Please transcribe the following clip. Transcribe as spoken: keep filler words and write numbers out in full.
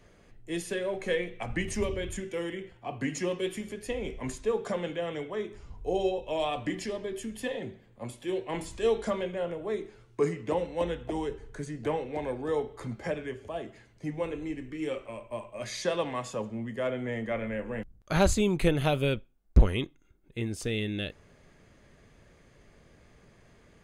and say, okay, I beat you up at two thirty, I beat you up at two fifteen. I'm still coming down in weight. Or uh, I beat you up at two ten. I'm still I'm still coming down in weight. But he don't want to do it because he don't want a real competitive fight. He wanted me to be a, a, a shell of myself when we got in there and got in that ring. Hasim can have a point in saying that